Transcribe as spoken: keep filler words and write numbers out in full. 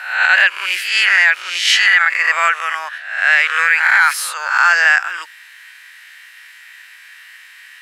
ad alcuni film e alcuni cinema che devolvono eh, il loro incasso al, al